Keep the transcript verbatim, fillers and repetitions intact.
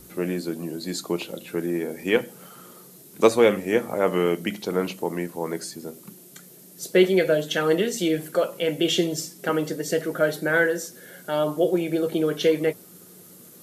Really, the new this coach actually uh, here. That's why I'm here. I have a big challenge for me for next season. Speaking of those challenges, you've got ambitions coming to the Central Coast Mariners. Um, what will you be looking to achieve next?